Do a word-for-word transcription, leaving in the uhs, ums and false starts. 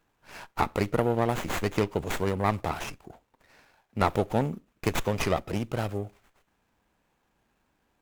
a pripravovala si svetielko vo svojom lampášiku. Napokon, keď skončila prípravu,